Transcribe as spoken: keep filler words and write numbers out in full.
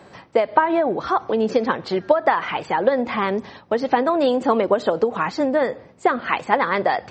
在八月五号为您现场直播的海峡论坛，我是樊东宁，从美国首都华盛顿向海峡两岸的